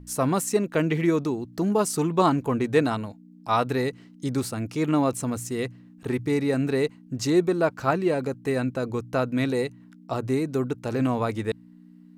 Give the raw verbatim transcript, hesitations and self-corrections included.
ಸಮಸ್ಯೆನ್ ಕಂಡ್ಹಿಡ್ಯೋದು ತುಂಬಾ ಸುಲ್ಭ ಅನ್ಕೊಂಡಿದ್ದೆ ನಾನು, ಆದ್ರೆ ಇದು ಸಂಕೀರ್ಣವಾದ್ ಸಮಸ್ಯೆ. ರಿಪೇರಿ ಅಂದ್ರೆ ಜೇಬೆಲ್ಲ ಖಾಲಿ ಆಗತ್ತೆ ಅಂತ ಗೊತ್ತಾದ್ಮೇಲೆ ಅದೇ ದೊಡ್ಡ್ ತಲೆನೋವಾಗಿದೆ.